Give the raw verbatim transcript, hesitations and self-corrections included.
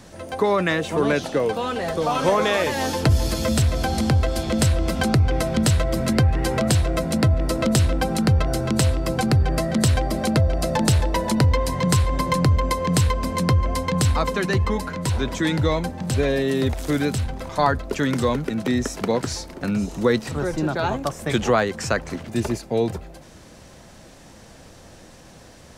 Cornish for let's go. Cornish. Cornish. After they cook the chewing gum, they put it hard chewing gum in this box and wait for it to dry. To dry, exactly. This is old